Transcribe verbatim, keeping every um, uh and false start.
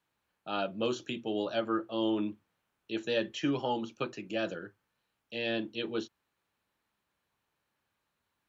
uh, most people will ever own if they had two homes put together. And it was